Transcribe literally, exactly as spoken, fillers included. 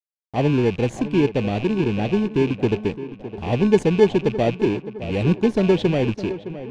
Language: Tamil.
அவங்களோட ட்ரெஸ்ஸுக்கு ஏத்த மாதிரி ஒரு நகையை தேடி கொடுத்தேன். அவங்க சந்தோஷத்தை பார்த்து எனக்கும் சந்தோஷமாயிடுச்சு.